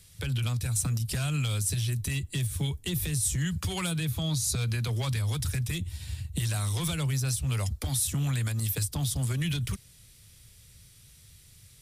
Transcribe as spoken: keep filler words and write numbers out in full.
Appel de l'intersyndicale C G T, F O, F S U pour la défense des droits des retraités et la revalorisation de leurs pensions. Les manifestants sont venus de toutes